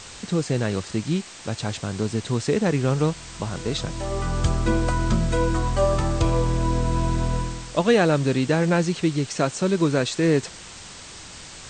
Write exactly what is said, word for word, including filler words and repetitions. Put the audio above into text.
توسعه نیافتگی و چشمانداز توسعه در ایران را با هم بشنویم. آقای علمداری، در نزدیک به صد سال گذشته